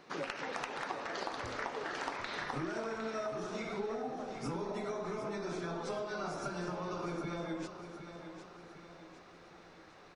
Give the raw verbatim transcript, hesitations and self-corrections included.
Królewem na różniku, zawodnik ogromnie doświadczony, na scenie zawodowej pojawił się